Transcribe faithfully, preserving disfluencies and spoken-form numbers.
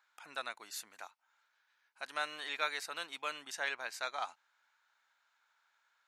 판단하고 있습니다. 하지만 일각에서는 이번 미사일 발사가